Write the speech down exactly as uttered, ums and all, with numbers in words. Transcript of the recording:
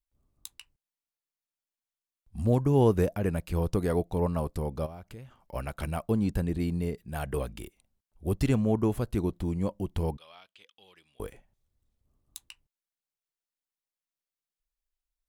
Mũndũ wothe arĩ na kĩhoto gĩa gũkorwo na ũtonga wake, ona kana ũnyitanĩri-inĩ na andũ angĩ. Gũtirĩ mũndũ ũbatiĩ gũtunywo ũtonga wake o rĩmwe.